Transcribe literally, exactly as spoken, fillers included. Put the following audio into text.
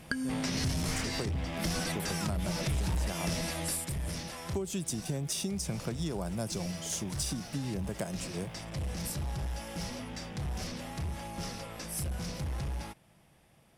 就会就会慢慢的增加了。过去几天清晨和夜晚那种暑气逼人的感觉，